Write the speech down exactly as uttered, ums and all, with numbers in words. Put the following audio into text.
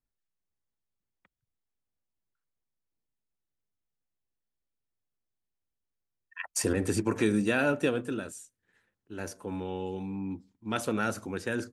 Excelente, sí, porque ya últimamente las, las como mm, más sonadas comerciales